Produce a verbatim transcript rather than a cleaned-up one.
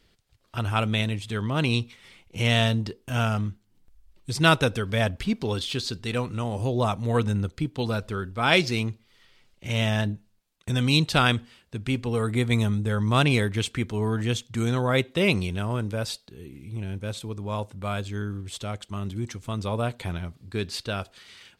on how to manage their money. And um, it's not that they're bad people. It's just that they don't know a whole lot more than the people that they're advising. And in the meantime, the people who are giving them their money are just people who are just doing the right thing, you know, invest, you know, invest with a wealth advisor, stocks, bonds, mutual funds, all that kind of good stuff.